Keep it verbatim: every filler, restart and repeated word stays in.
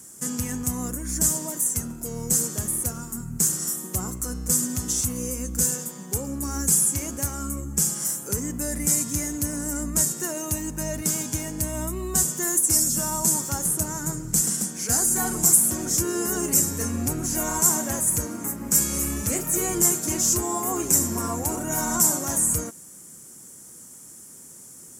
Ертелі кеш ойыма ораласың.